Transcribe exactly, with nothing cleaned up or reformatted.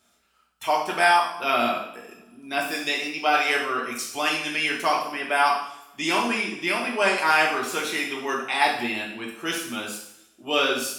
talked about, uh, nothing that anybody ever explained to me or talked to me about. The only, the only way I ever associated the word Advent with Christmas was